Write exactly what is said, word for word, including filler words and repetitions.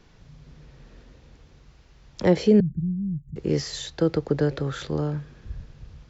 афина привет из что то куда то ушла